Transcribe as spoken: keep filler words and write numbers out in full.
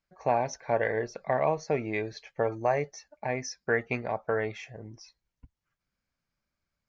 Class cutters are also used for light ice breaking operations.